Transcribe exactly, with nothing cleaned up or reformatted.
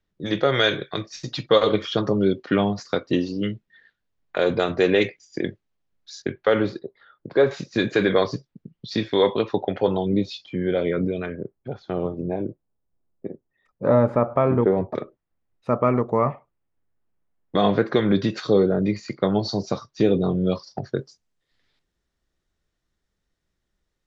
Il est pas mal. En- Si tu peux réfléchir en termes de plan, stratégie, euh, d'intellect, c'est, c'est pas le. En tout cas, si, c'est- ça dépend. Si, s'il faut, après, il faut comprendre l'anglais si tu veux la regarder dans la version originale. C'est Euh, ça parle un de peu quoi? honteux. Ça parle de quoi? Bah, en fait, comme le titre euh, l'indique, c'est comment s'en sortir d'un meurtre, en fait.